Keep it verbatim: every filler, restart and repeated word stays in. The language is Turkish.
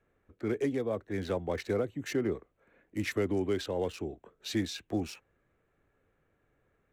Ege ve Akdeniz'den başlayarak yükseliyor. İç ve doğuda ise hava soğuk. Sis, buz.